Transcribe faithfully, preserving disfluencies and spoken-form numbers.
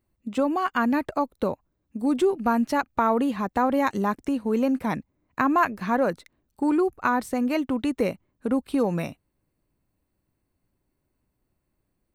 ᱡᱚᱢᱟᱜ ᱟᱱᱟᱴ ᱚᱠᱛᱚ ᱜᱩᱡᱩᱜ ᱵᱟᱧᱪᱟᱜ ᱯᱟᱹᱣᱲᱤ ᱦᱟᱛᱟᱣ ᱨᱮᱭᱟᱜ ᱞᱟᱹᱠᱛᱤ ᱦᱩᱭ ᱞᱮᱱᱠᱷᱟᱱ, ᱟᱢᱟᱜ ᱜᱷᱟᱨᱚᱸᱡᱽ ᱠᱩᱞᱩᱯ ᱟᱨ ᱥᱮᱸᱜᱮᱞ ᱴᱩᱴᱤ ᱛᱮ ᱨᱩᱠᱷᱤᱭᱟᱹᱣ ᱢᱮ ᱾